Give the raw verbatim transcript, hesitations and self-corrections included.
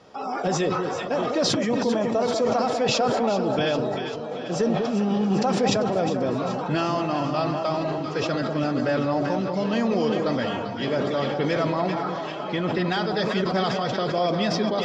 Quer dizer, é porque surgiu um comentário que o senhor estava fechado com o Leandro Belo. Quer dizer, não está fechado com o Leandro Belo, não? Não, não, não está um fechamento com o Leandro Belo, não, com, com nenhum outro também. Diga aqui, ó, de primeira mão, que não tem nada definido com relação ao estadual, a minha situação.